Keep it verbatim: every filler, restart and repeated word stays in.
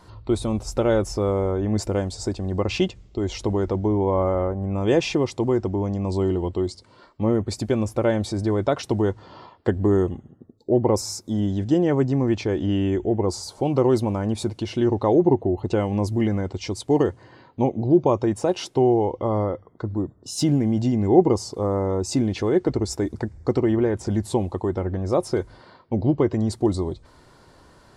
То есть он старается, и мы стараемся с этим не борщить, то есть чтобы это было не навязчиво, чтобы это было не назойливо. То есть мы постепенно стараемся сделать так, чтобы как бы образ и Евгения Вадимовича, и образ фонда Ройзмана, они все-таки шли рука об руку, хотя у нас были на этот счет споры. Но глупо отрицать, что э, как бы сильный медийный образ, э, сильный человек, который, стоит, который является лицом какой-то организации, ну, глупо это не использовать.